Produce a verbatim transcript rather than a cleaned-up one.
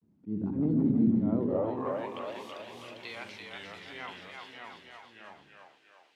Bydd angen i ni gael...